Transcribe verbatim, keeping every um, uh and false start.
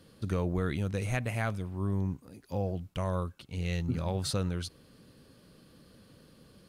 ago where, you know, they had to have the room like all dark and you know, all of a sudden there's